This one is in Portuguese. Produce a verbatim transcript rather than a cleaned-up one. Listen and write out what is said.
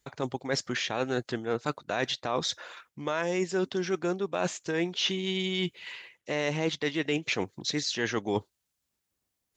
que tá um pouco mais puxado, né? Terminando a faculdade e tal. Mas eu tô jogando bastante é, Red Dead Redemption. Não sei se você já jogou.